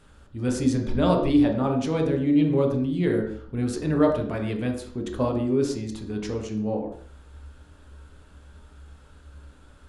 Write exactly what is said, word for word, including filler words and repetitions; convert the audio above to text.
Ulysses and Penelope had not enjoyed their union more than a year when it was interrupted by the events which called Ulysses to the Trojan War.